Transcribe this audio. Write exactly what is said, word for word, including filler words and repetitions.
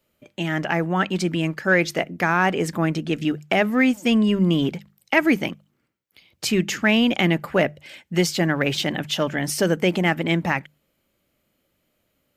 And I want you to be encouraged that God is going to give you everything you need, everything, to train and equip this generation of children so that they can have an impact.